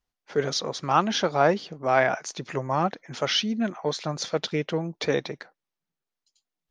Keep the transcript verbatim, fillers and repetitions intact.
Für das Osmanische Reich war er als Diplomat in verschiedenen Auslandsvertretungen tätig.